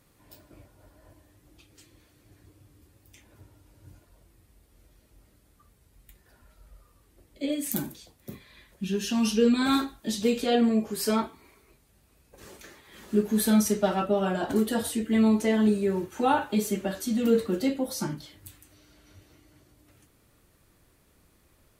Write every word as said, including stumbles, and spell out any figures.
Et cinq. Je change de main, je décale mon coussin. Le coussin, c'est par rapport à la hauteur supplémentaire liée au poids. Et c'est parti de l'autre côté pour cinq.